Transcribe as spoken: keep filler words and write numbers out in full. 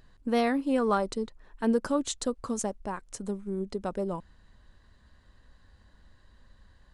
There he alighted, and the coach took Cosette back to the Rue de Babylone.